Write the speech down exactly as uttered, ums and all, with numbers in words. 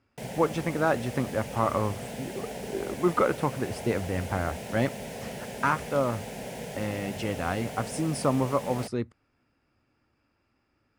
What do you think of that? Do you think they're part of... We've got to talk about the state of the Empire, right? After uh, Jedi, I've seen some of it, obviously.